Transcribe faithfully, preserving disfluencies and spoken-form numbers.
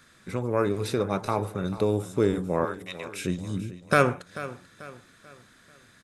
女生会玩游戏的话，大部分人都会玩《月影之翼》，但